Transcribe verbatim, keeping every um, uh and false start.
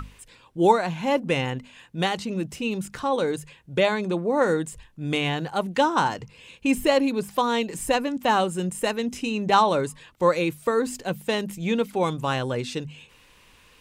wore a headband matching the team's colors bearing the words, Man of God. He said he was fined seven thousand seventeen dollars for a first offense uniform violation.